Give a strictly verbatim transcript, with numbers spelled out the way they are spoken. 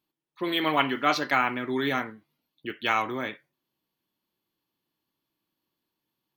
พรุ่งนี้มันวันหยุดราชการเนี่ยรู้หรือยังหยุดยาวด้วย